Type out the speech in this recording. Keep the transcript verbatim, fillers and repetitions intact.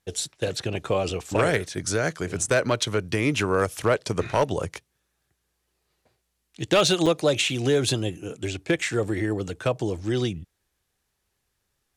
it's that's going to cause a fire. Right, exactly. If yeah. it's that much of a danger or a threat to the public. It doesn't look like she lives in a, there's a picture over here with a couple of really